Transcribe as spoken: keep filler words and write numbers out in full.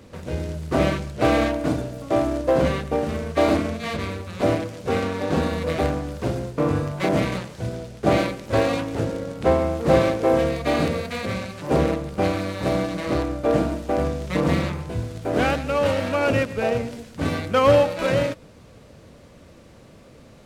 Got no money, baby, no baby.